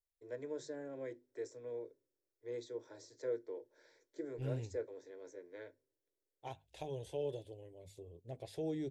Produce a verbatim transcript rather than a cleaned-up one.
何も知らないまま行って、その名称を発しちゃうと、気分うん。害しちゃうかもしれませんね。あ、多分そうだと思います。なんかそういう